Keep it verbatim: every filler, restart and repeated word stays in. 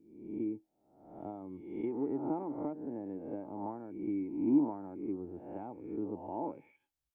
um, it, it's not unprecedented that a monarchy, the monarchy was established. It was abolished.